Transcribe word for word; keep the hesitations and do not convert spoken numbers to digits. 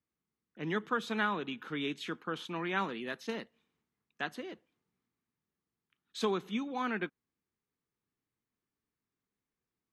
And your personality creates your personal reality. That's it. That's it. So if you wanted to